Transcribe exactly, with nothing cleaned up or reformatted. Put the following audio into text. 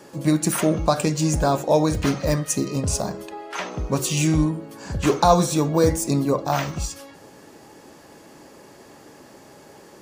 beautiful packages that have always been empty inside. But you, you house your words in your eyes.